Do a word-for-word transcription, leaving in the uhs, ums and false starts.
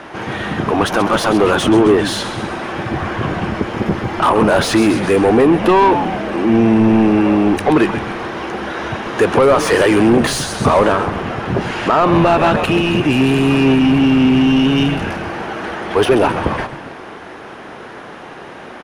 cómo están pasando las nubes. Aún así, de momento, mmm, hombre, te puedo hacer ahí un mix ahora. Bamba Bakiri. Pues venga.